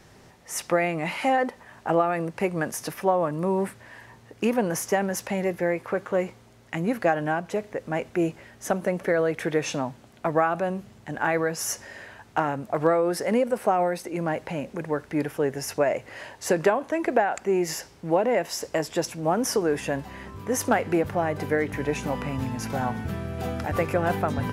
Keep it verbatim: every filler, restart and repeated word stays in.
Spraying ahead, allowing the pigments to flow and move. Even the stem is painted very quickly, and you've got an object that might be something fairly traditional. A robin, an iris, um, a rose, any of the flowers that you might paint would work beautifully this way. So don't think about these what-ifs as just one solution. This might be applied to very traditional painting as well. I think you'll have fun with it.